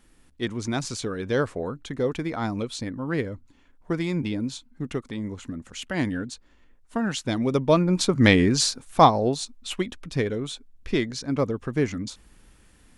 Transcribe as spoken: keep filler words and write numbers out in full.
It was necessary, therefore, to go to the island of Saint Maria, where the Indians, who took the Englishmen for Spaniards, furnished them with abundance of maize, fowls, sweet potatoes, pigs, and other provisions.